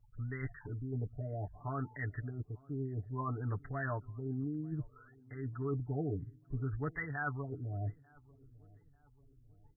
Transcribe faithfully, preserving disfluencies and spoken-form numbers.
Knicks and be in the playoff hunt and to make a serious run in the playoffs, they need a good goal. Because what they have right now